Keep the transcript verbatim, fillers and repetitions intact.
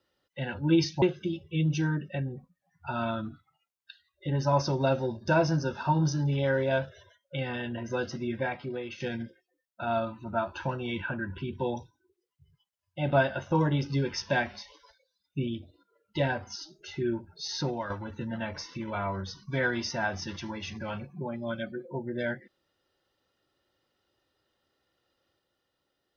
and at least fifty injured, and um, it has also leveled dozens of homes in the area and has led to the evacuation of about twenty-eight hundred people. And but authorities do expect the deaths to soar within the next few hours. Very sad situation going going on over, over there.